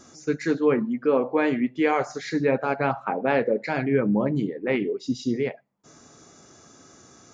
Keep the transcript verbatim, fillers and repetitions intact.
司制作一个关于第二次世界大战海外的战略模拟类游戏系列。